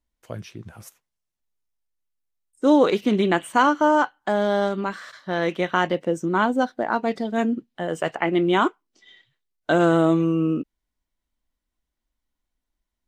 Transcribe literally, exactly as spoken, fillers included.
vorentschieden hast? So, ich bin Lina Zara, äh, mache gerade Personalsachbearbeiterin äh, seit einem Jahr. Ähm,